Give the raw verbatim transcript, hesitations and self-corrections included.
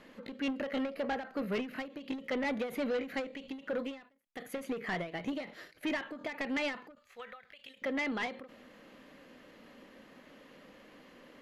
OTP inter करने के बाद आपको वेरीफाई पे क्लिक करना है। जैसे वेरीफाई पे क्लिक करोगे यहाँ पे सक्सेस लिखा आ जाएगा, ठीक है। फिर आपको क्या करना है, आपको फोर डॉट पे क्लिक करना है, माय